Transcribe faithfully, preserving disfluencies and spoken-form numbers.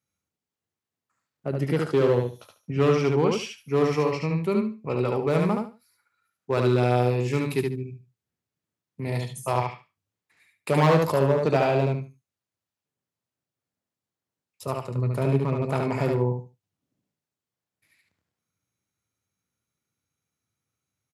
أديك اختيارات: جورج بوش، جورج واشنطن، ولا أوباما، ولا جون كيدني. ماشي صح. كم عدد قارات العالم؟ صح. طب ما انت عندك معلومات عامة حلوة.